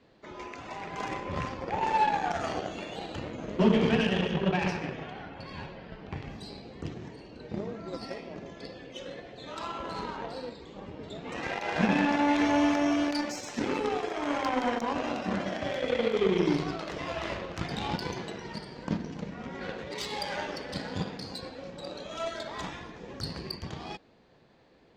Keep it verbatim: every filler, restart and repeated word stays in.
Logan Benedict for the basket.